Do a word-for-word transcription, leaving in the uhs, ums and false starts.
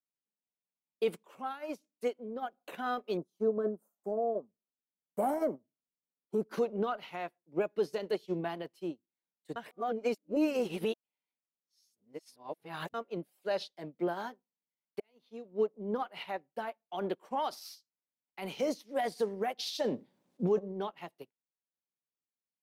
If Christ did not come in human form, then he could not have represented humanity. To come in flesh and blood, then he would not have died on the cross, and his resurrection would not have taken